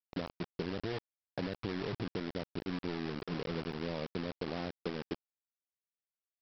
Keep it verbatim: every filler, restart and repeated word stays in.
I'm actually open things up to injury and, and everything else, and that's the last thing I think